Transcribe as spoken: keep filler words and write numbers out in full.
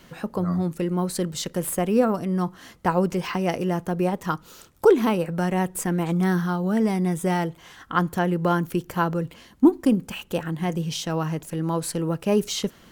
وحكمهم في الموصل بشكل سريع وإنه تعود الحياة إلى طبيعتها. كل هاي عبارات سمعناها ولا نزال عن طالبان في كابول. ممكن تحكي عن هذه الشواهد في الموصل وكيف شفت